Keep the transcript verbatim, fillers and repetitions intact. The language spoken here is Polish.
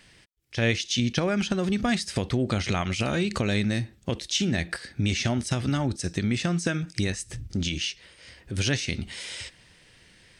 Cześć i czołem, szanowni państwo, tu Łukasz Lamża i kolejny odcinek Miesiąca w nauce. Tym miesiącem jest dziś wrzesień.